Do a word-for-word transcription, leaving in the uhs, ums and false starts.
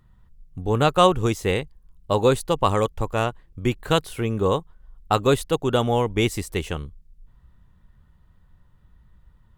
বোনাকাউড হৈছে অগস্ত্য পাহাৰত থকা বিখ্যাত শৃংগ আগস্ত্যকুডামৰ বেছ ষ্টেচন।